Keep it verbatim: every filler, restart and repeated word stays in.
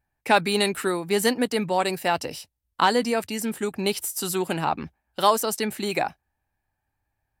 Kabinencrew, wir sind mit dem Boarding fertig. Alle, die auf diesem Flug nichts zu suchen haben. Raus aus dem Flieger.